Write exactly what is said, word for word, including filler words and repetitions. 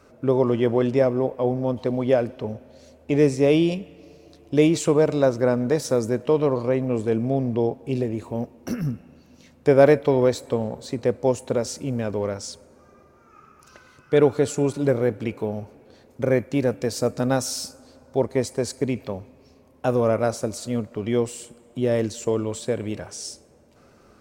Luego lo llevó el diablo a un monte muy alto, y desde ahí le hizo ver las grandezas de todos los reinos del mundo, y le dijo: te daré todo esto si te postras y me adoras. Pero Jesús le replicó: retírate, Satanás, porque está escrito: adorarás al Señor tu Dios, y a Él solo servirás.